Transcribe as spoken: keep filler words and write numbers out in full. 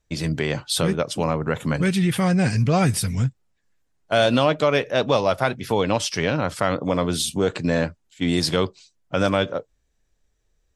amazing beer. So where, that's one I would recommend. Where did you find that? In Blythe somewhere? Uh, no, I got it. Uh, well, I've had it before in Austria. I found it when I was working there a few years ago. And then I,